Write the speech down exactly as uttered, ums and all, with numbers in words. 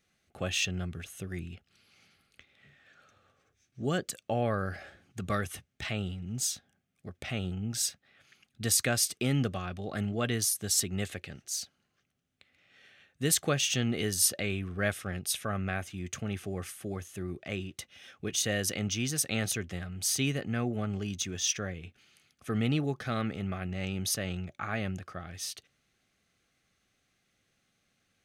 Question number three. What are the birth pains or pangs discussed in the Bible, and what is the significance? This question is a reference from Matthew twenty-four, four through eight, which says, "And Jesus answered them, See that no one leads you astray. For many will come in my name, saying, I am the Christ,